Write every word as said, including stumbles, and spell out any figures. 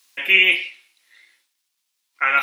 Aquí a las